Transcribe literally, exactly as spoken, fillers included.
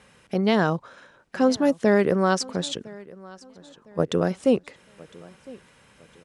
And now comes my third and last question. What do I think?